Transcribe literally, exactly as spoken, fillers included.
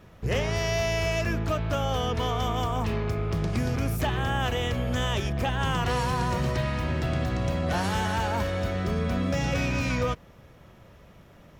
得ることも許されないから